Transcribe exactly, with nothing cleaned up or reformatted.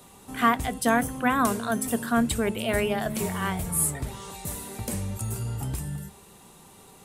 Pat a dark brown onto the contoured area of your eyes.